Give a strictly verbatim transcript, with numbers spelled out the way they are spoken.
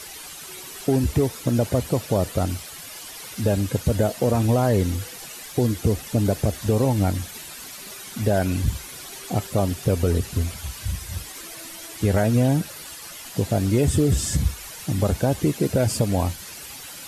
untuk mendapat kekuatan, dan kepada orang lain untuk mendapat dorongan dan accountability. Kiranya Tuhan Yesus memberkati kita semua.